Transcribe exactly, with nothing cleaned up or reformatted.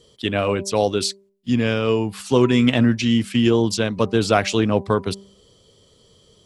you know, it's all this, you know, floating energy fields, and but there's actually no purpose.